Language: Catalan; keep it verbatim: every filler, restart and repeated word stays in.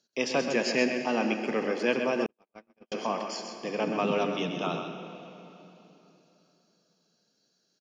És adjacent a la microreserva del barranc dels Horts, de gran valor ambiental.